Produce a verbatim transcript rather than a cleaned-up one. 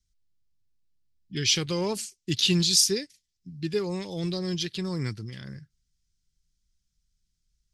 Yo, Shadow of ikincisi. Bir de onu, ondan öncekini oynadım yani.